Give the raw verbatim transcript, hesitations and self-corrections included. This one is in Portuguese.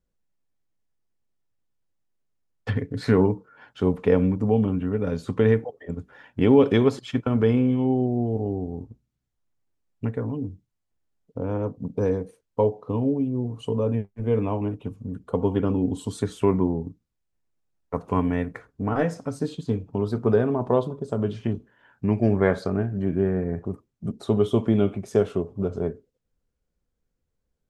Show, show, porque é muito bom mesmo, de verdade. Super recomendo. Eu, eu assisti também o. Como é que é o nome? É, é, Falcão e o Soldado Invernal, né? Que acabou virando o sucessor do Capitão América. Mas assiste sim. Quando você puder, numa próxima, quem sabe a gente não conversa, né? De, é, sobre a sua opinião, o que que você achou da série.